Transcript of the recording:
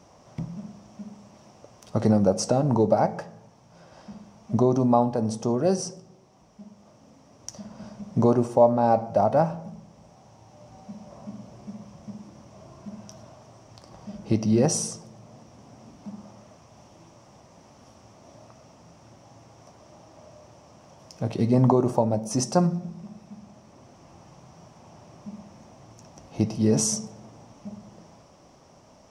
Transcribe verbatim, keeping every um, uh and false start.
Okay, now that's done. Go back, go to mount and storage, go to format data, hit yes. Okay, again go to format system, hit yes.